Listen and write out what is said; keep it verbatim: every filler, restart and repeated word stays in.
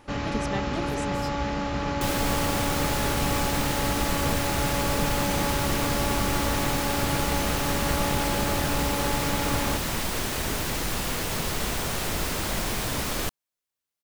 It is magnificent.